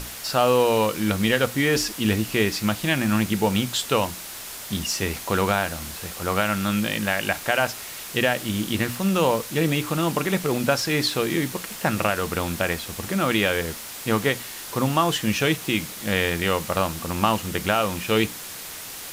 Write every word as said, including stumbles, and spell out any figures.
Los miré a los pibes y les dije, ¿se imaginan en un equipo mixto? Y se descolocaron, se descolocaron ¿no? la, las caras. Era, y, y en el fondo, y alguien me dijo, no, ¿por qué les preguntás eso? Y digo, ¿y por qué es tan raro preguntar eso? ¿Por qué no habría de...? Digo, ¿qué? Con un mouse y un joystick, eh, digo, perdón, con un mouse, un teclado, un joystick,